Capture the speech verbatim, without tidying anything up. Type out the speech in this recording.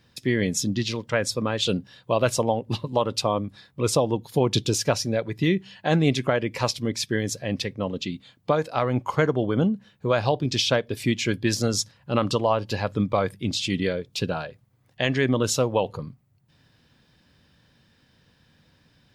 experience in digital transformation. Well, that's a long, lot of time. Melissa, I'll look forward to discussing that with you, and the integrated customer experience and technology. Both are incredible women who are helping to shape the future of business, and I'm delighted to have them both in studio today. Andrea, Melissa, welcome.